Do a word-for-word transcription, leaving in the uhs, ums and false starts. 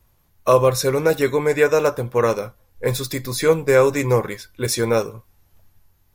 A Barcelona llegó mediada la temporada, en sustitución de Audi Norris, lesionado.